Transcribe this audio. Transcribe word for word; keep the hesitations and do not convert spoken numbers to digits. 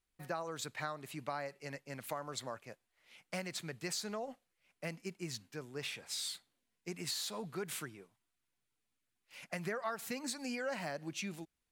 dollars a pound if you buy it in a, in a farmer's market. And it's medicinal and it is delicious. It is so good for you. And there are things in the year ahead which you've